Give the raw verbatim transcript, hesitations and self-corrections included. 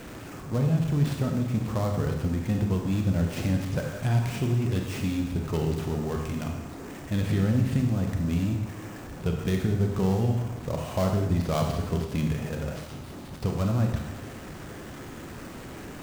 Right after we start making progress and begin to believe in our chance to actually achieve the goals we're working on. And if you're anything like me, the bigger the goal, the harder these obstacles seem to hit us. So what am I